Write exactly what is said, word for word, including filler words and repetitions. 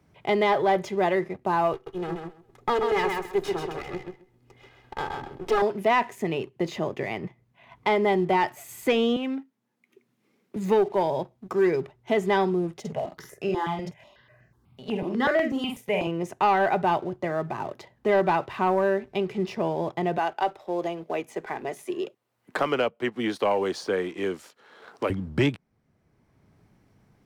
And that led to rhetoric about, you know, unmask the children, uh, don't vaccinate the children. And then that same vocal group has now moved to books. And, you know, none of these things are about what they're about. They're about power and control and about upholding white supremacy. Coming up, people used to always say if, like, big